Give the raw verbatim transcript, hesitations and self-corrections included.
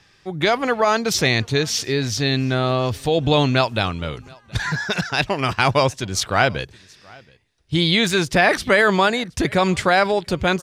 Well, Governor Ron DeSantis is in uh, full-blown meltdown mode. I don't know how else to describe it. He uses taxpayer money to come travel to Pennsylvania.